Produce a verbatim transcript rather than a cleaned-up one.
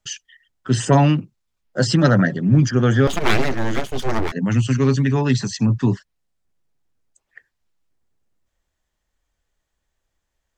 que são acima da média. Muitos jogadores deles são bons jogadores são acima da média, mas não são jogadores individualistas, acima de tudo.